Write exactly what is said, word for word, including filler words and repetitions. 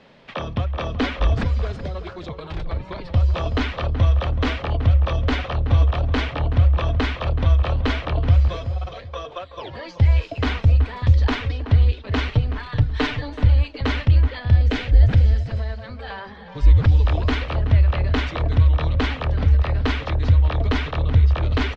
Você que pula, pula.